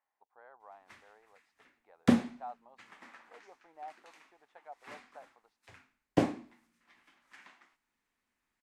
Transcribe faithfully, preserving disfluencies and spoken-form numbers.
Prayer, Brian Ferry, let's stick together. Cosmos, Radio Free Nashville. Be sure to check out the website for the